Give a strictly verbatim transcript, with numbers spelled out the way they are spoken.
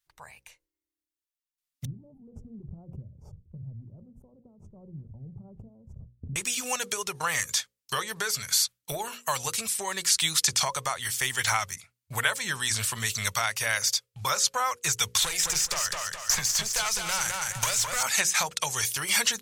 break. You love listening to podcasts, but have you ever thought about starting your own podcast? Maybe you want to build a brand, grow your business, or are looking for an excuse to talk about your favorite hobby. Whatever your reason for making a podcast, Buzzsprout is the place to start. Since two thousand nine, Buzzsprout has helped over three hundred